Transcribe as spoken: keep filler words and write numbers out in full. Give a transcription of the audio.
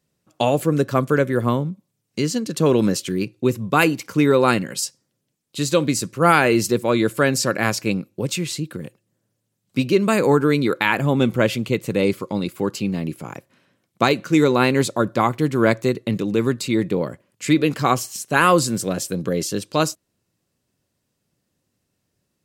all from the comfort of your home, isn't a total mystery with Byte clear aligners. Just don't be surprised if all your friends start asking, what's your secret? Begin by ordering your at-home impression kit today for only fourteen ninety-five dollars. Byte clear aligners are doctor-directed and delivered to your door. Treatment costs thousands less than braces, plus